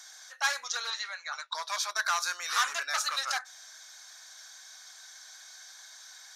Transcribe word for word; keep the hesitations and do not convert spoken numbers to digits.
তাই বুঝে লয়ে যাবেন মানে কথার সাথে কাজে মিলিয়ে নেবেন